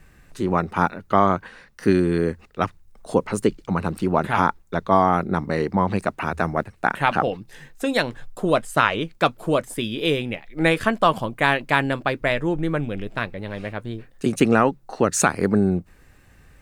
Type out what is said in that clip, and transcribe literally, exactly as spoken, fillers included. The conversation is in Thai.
จีวรพระก็คือรับขวดพลาสติกเอามาทำจีวรพระแล้วก็นำไปมอบให้กับพระตามวัดต่างๆครับผมซึ่งอย่างขวดใสกับขวดสีเองเนี่ยในขั้นตอนของการการนำไปแปรรูปนี่มันเหมือนหรือต่างกันยังไงไหมครับพี่จริงๆแล้วขวดใสมัน